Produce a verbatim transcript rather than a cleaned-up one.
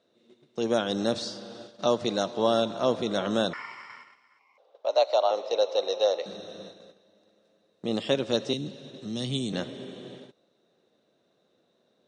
طباع النفس أو في الأقوال أو في الأعمال. فذكر أمثلة لذلك من حرفة مهينة